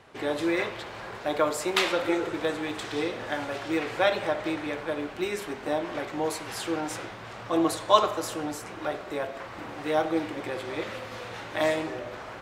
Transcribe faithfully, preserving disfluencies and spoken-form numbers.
Graduate, like our seniors are going to be graduate today, and like we are very happy, we are very pleased with them. Like most of the students, almost all of the students, like they are they are going to be graduate, and